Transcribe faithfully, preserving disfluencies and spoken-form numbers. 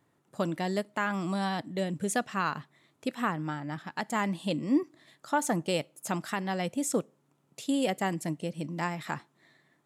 ผลการเลือกตั้งเมื่อเดือนพฤษภาที่ผ่านมานะคะอาจารย์เห็นข้อสังเกตสำคัญอะไรที่สุดที่อาจารย์สังเกตเห็นได้ค่ะ